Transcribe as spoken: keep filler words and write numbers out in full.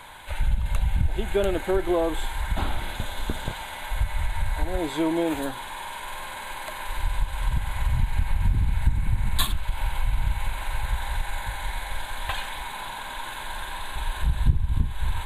a heat gun and a pair of gloves. I'm going to zoom in here.